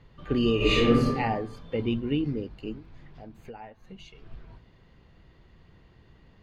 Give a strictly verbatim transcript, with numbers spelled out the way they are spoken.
creators as pedigree making and fly fishing.